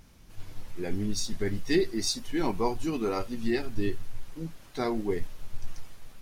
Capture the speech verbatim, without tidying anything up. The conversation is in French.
La municipalité est située en bordure de la rivière des Outaouais.